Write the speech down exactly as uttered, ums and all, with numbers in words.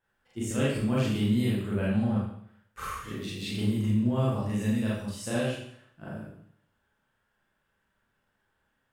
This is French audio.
Et c'est vrai que moi, j'ai gagné, heu, globalement, heu, j'ai j'ai j'ai gagné des mois, voire des années d'apprentissage, heu